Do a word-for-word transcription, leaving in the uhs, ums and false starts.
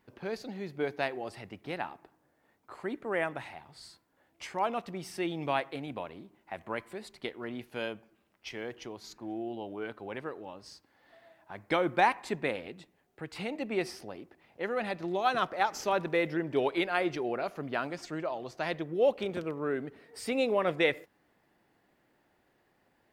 The person whose birthday it was had to get up, creep around the house, try not to be seen by anybody, have breakfast, get ready for church or school or work or whatever it was, uh, go back to bed, pretend to be asleep. Everyone had to line up outside the bedroom door in age order, from youngest through to oldest. They had to walk into the room singing one of their